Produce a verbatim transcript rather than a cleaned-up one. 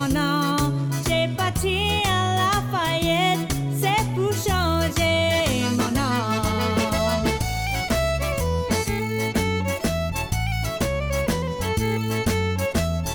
J'ai parti à Lafayette, c'est pour changer mon nom.